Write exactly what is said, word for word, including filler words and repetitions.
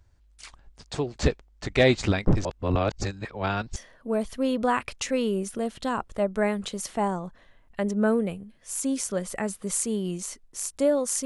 The tooltip to gauge length is in the one where three black trees lift up their branches fell, and moaning, ceaseless as the seas, still